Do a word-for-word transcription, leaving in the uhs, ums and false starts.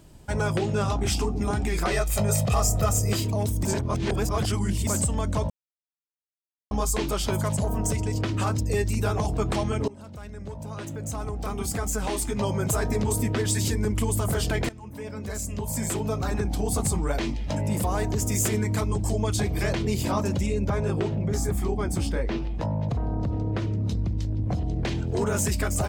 In einer Runde hab ich stundenlang gereiert, wenn es passt, dass ich auf diese bei Zimmerkauf Unterschrift. Ganz offensichtlich hat er die dann auch bekommen und hat deine Mutter als Bezahlung dann durchs ganze Haus genommen. Seitdem muss die Bitch sich in dem Kloster verstecken und währenddessen nutzt die Sohn dann einen Toaster zum Rappen. Die Wahrheit ist, die Szene kann nur Komacek retten. Ich rate dir, in deine Roten ein bisschen Floh reinzustecken. Oder sich ganz